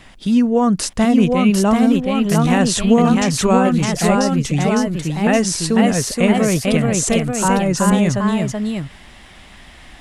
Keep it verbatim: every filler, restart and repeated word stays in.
He won't stand it any longer and has sworn to drive his axe into you as soon as ever he can set eyes on you.